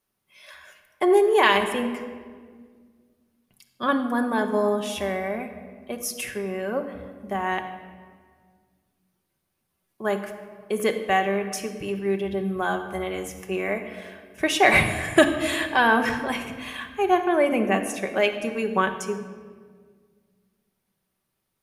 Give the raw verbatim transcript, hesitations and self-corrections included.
And then, yeah, I think on one level, sure, it's true that, like, is it better to be rooted in love than it is fear? For sure. um, like, I definitely think that's true. Like, do we want to